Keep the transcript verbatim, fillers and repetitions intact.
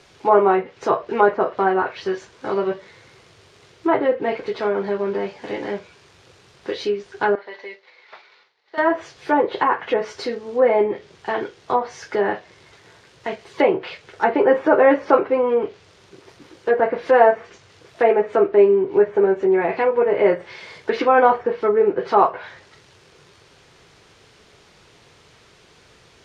one of my top my top five actresses. I love her. Might do a makeup tutorial on her one day, I don't know. But she's, I love her too. First French actress to win an Oscar, I think. I think there's there is something, there's like a first famous something with Simone Signoret. I can't remember what it is, but she won an Oscar for Room at the Top.